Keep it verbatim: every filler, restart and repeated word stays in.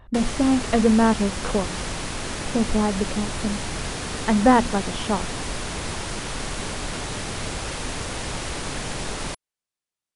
"They sank as a matter of course," replied the captain, "and that like a shot."